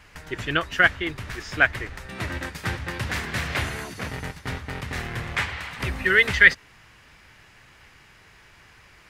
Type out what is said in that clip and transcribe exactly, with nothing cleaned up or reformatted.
If you're not tracking, you're slacking. If you're interested